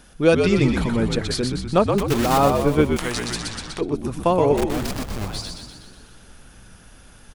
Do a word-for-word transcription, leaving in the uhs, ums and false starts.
We are dealing, Comrade Jackson, not with the loud, vivid present, but with the far-off past.